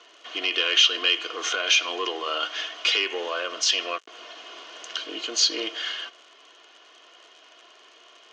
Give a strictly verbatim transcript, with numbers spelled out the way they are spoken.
You need to actually make or fashion a little uh, cable. I haven't seen one. So you can see